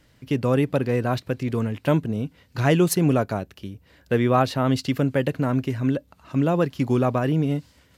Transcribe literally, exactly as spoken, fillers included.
के दौरे पर गए राष्ट्रपति डोनाल्ड ट्रंप ने घायलों से मुलाकात की। रविवार शाम स्टीफन पैडक नाम के हमला हमलावर की गोलाबारी में